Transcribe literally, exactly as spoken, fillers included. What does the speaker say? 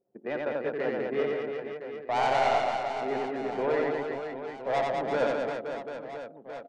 tenta se atender para esses dois próximos anos.